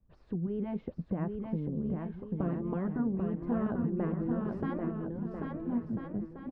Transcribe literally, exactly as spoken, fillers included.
Swedish Death Cleaning by Margarita Magnusson.